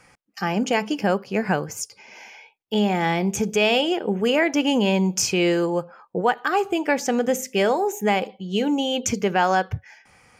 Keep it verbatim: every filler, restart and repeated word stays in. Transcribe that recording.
I am Jackie Koch, your host, and today we are digging into what I think are some of the skills that you need to develop